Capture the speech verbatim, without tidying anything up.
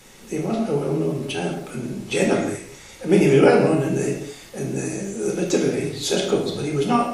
He wasn't a well-known chap, and generally, I mean, he was well-known in the in the, the literary circles, but he was not